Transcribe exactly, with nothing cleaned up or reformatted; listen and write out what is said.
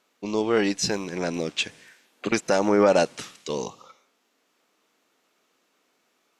un Uber Eats en, en la noche, porque estaba muy barato todo.